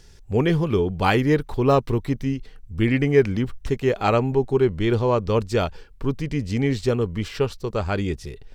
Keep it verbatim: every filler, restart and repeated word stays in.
মনে হল বাইরের খোলা প্রকৃতি, বিল্ডিংয়ের লিফট থেকে আরম্ভ করে বের হওয়ার দরজা প্রতিটি জিনিস যেন বিশ্বস্ততা হারিয়েছে